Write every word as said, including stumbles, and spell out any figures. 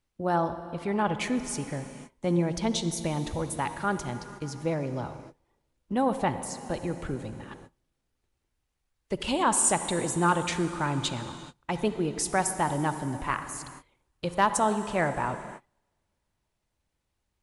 Well, if you're not a truth seeker, then your attention span towards that content is very low. No offense, but you're proving that. The Chaos Sector is not a true crime channel. I think we expressed that enough in the past. If that's all you care about,